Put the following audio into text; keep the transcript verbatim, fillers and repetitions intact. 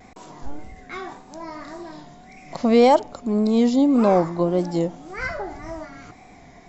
кверк в нижнем новгороде